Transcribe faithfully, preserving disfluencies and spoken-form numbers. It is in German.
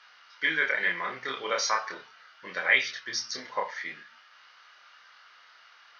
bildet einen Mantel oder Sattel und reicht bis zum Kopf hin.